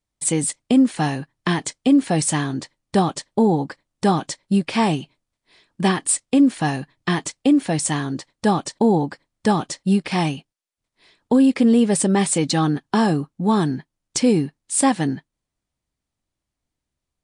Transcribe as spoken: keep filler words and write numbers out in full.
is info at infosound dot org dot U K. That's info at infosound dot org dot U K. Or you can leave us a message on oh one two seven